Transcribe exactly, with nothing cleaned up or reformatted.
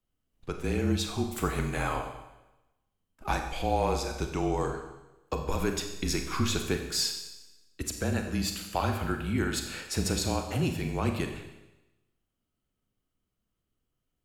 But there is hope for him now. I pause at the door. Above it is a crucifix. It's been at least five hundred years since I saw anything like it